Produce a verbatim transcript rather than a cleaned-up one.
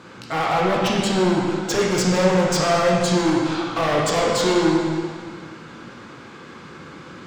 I, I want you to take this moment of time to uh, talk to